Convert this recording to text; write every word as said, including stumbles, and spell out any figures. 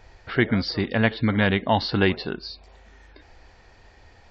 frequency electromagnetic oscillators.